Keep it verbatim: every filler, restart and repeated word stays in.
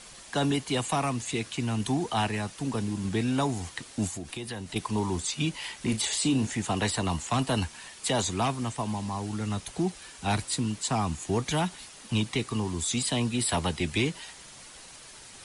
ka mety afara amin'ny fiankinandoha ary ahatonga ny olombelona ho vokeja ny teknôlôjia ny tsy ny fifandraisana mivantana tsy azo lavina fa mamaha olana tokoa ary tsy mitsaha mivoatra ny teknôlôjia saingy zava-dehibe